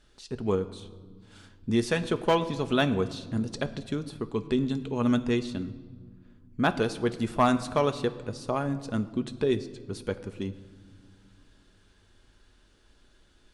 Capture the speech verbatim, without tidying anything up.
It works. The essential qualities of language and its aptitude for contingent ornamentation. Matters which define scholarship as science and good taste, respectively.